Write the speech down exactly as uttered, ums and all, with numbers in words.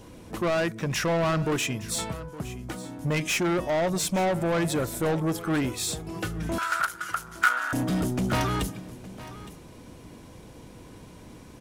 Ride control on bushings. Make sure all the small voids are filled with grease.